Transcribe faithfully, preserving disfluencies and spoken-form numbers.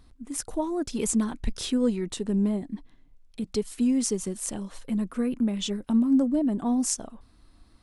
This quality is not peculiar to the men. It diffuses itself in a great measure among the women also.